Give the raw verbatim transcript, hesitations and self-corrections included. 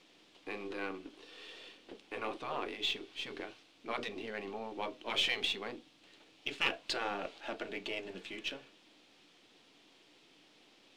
And um, and I thought, oh yeah, she'll, she'll go. I didn't hear any more. Well, I assume she went. If that uh, happened again in the future,